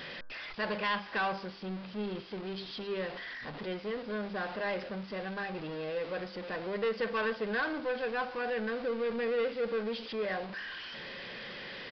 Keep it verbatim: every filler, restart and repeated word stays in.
Sabe aquelas calças assim que se vestia há trezentos anos atrás, quando você era magrinha, e agora você tá gorda, e você fala assim, não, não vou jogar fora não, que eu vou emagrecer para vestir ela.